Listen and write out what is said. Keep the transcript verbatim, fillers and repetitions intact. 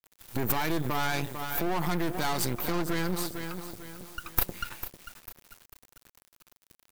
divided by four hundred thousand kilograms